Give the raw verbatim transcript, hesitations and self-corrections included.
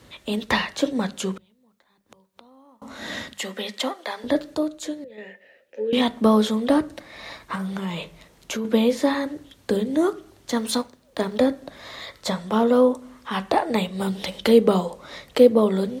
Én tả trước mặt chú bé một hạt bầu to. Chú bé chọn đám đất tốt trước nhà, vùi hạt bầu xuống đất. Hàng ngày chú bé ra tưới nước, chăm sóc đám đất. Chẳng bao lâu hạt đã nảy mầm thành cây bầu. Cây bầu lớn